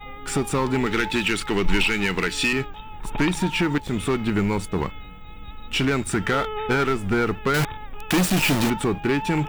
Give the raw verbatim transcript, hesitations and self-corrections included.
социал-демократического движения в России с тысяча восемьсот девяностого. Член ЦК эр эс дэ эр пэ в тысяча девятьсот третьем